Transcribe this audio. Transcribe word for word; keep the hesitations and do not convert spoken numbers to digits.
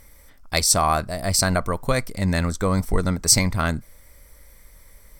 I saw that I signed up real quick and then was going for them at the same time.